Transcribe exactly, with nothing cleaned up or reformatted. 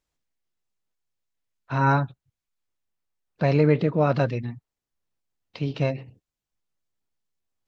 हाँ, पहले बेटे को आधा देना है। ठीक है।